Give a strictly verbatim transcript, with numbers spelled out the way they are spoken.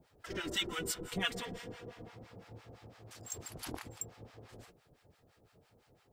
Command sequence cancelled.